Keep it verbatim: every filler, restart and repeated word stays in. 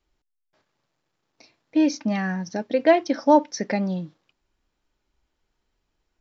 Песня: запрягайте, хлопцы, коней.